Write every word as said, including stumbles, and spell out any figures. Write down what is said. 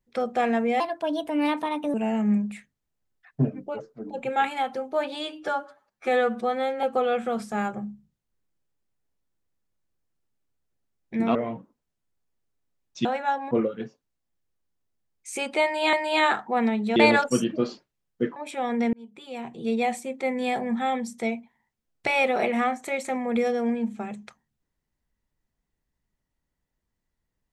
Total, la vida de los pollitos no era para que durara mucho. Por- Porque imagínate un pollito que lo ponen de color rosado. No, Pero sí, hoy vamos. colores. Sí tenía, tenía, bueno, yo, Y pero los pollitos de mucho donde mi tía, y ella sí tenía un hámster, pero el hámster se murió de un infarto.